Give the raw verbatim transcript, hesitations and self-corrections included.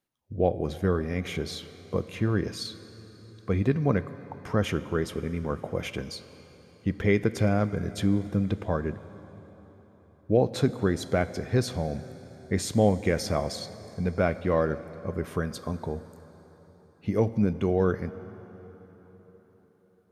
Walt was very anxious, but curious. But he didn't want to pressure Grace with any more questions. He paid the tab and the two of them departed. Walt took Grace back to his home, a small guest house in the backyard of a friend's uncle. He opened the door and